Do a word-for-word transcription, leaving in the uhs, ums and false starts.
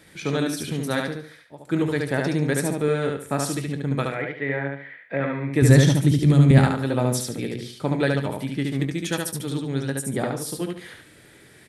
journalistischen Seite oft genug rechtfertigen. Weshalb befasst du dich mit einem Bereich, der ähm, gesellschaftlich immer mehr an Relevanz verliert? Ich komme gleich noch auf die Kirchenmitgliedschaftsuntersuchung des letzten Jahres zurück.